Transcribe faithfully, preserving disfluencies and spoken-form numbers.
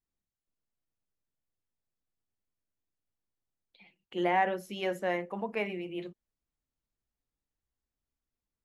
Claro, sí, o sea, es como que dividir